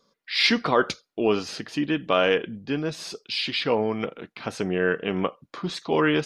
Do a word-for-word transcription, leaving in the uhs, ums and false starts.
Schuckardt was succeeded by Denis Shishon Casimir Im Puskorius